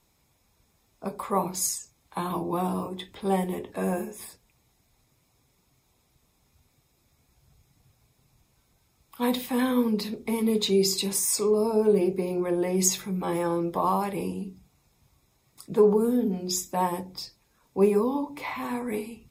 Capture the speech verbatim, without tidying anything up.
across our world, planet Earth. I'd found energies just slowly being released from my own body. The wounds that we all carry